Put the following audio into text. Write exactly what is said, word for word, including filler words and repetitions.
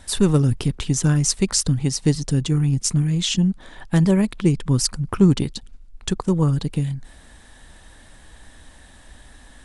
Swiveller kept his eyes fixed on his visitor during its narration, and directly it was concluded, took the word again.